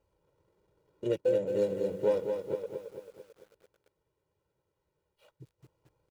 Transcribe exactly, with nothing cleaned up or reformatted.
Yeah, yeah, yeah, yeah. What, what, what, what?